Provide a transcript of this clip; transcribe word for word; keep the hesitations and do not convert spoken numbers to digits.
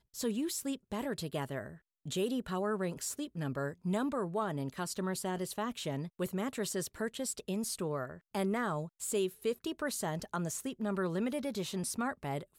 so you sleep better together. J D Power ranks Sleep Number number one in customer satisfaction with mattresses purchased in-store. And now, save fifty percent on the Sleep Number Limited Edition Smart Bed